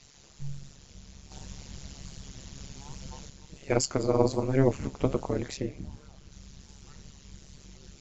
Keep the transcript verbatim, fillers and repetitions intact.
Я сказал Звонарев. Кто такой Алексей?